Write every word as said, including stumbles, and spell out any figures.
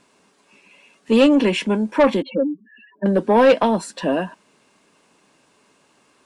The Englishman prodded him, and the boy asked her,